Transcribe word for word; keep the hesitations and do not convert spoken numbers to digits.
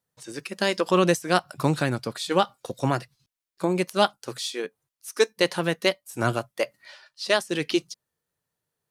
続けたいところですが、今回の特集はここまで。今月は特集、作って食べてつながって、シェアするキッチン。